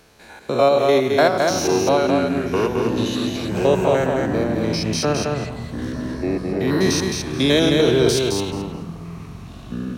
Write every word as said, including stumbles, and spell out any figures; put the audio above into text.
I have one